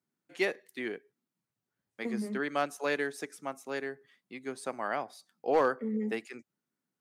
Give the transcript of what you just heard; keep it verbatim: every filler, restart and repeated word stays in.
get, do it. Because mm-hmm. three months later, six months later, you go somewhere else. Or mm-hmm. they can